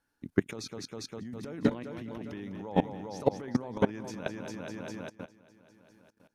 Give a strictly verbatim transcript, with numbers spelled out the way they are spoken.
Because, because, because, because you don't like people being wrong. Stop being wrong on the internet.